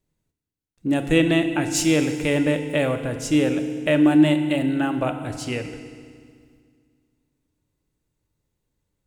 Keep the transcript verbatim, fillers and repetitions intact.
Nyathine achiel kende e ot achiel ema ne en namba achiel.